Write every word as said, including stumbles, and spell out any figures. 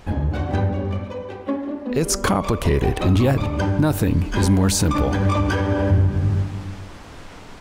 It's complicated, and yet nothing is more simple.